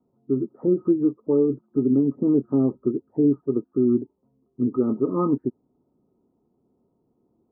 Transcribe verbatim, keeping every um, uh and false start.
Does it pay for your clothes? Does it maintain this house? Does it pay for the food? And he grabs her arm and says,